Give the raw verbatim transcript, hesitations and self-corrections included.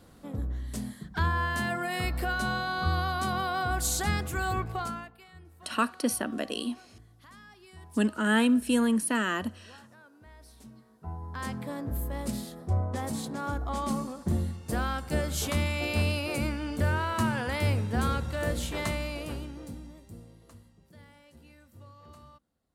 I recall Central Park. Talk to somebody. When I'm feeling sad, I confess that's not all. Darker shame, darling, darker shame.